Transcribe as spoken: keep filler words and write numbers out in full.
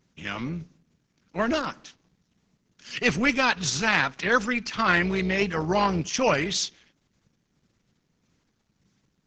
him or not. If we got zapped every time we made a wrong choice,